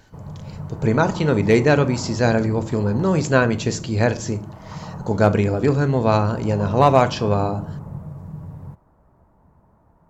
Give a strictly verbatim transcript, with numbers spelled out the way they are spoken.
Popri Martinovi Dejdarovi si zahrali vo filme mnohí známi českí herci, ako Gabriela Vilhelmová, Jana Hlaváčová,